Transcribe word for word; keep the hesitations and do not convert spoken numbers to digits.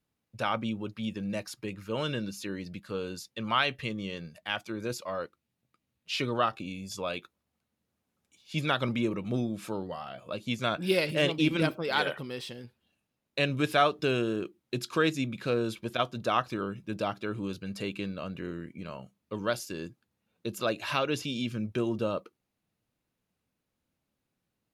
Dabi would be the next big villain in the series, because in my opinion, after this arc, Shigaraki's like, he's not going to be able to move for a while. Like he's not. Yeah, he's and even, definitely yeah. out of commission. And without the, it's crazy because without the doctor, the doctor who has been taken under, you know, arrested, it's like, how does he even build up